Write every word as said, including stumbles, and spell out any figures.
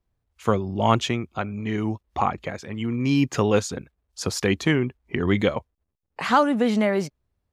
for launching a new podcast, and you need to listen. So stay tuned. Here we go. How do visionaries